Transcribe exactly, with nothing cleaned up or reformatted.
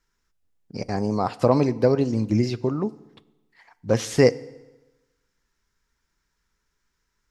يعني مع احترامي للدوري الانجليزي كله، بس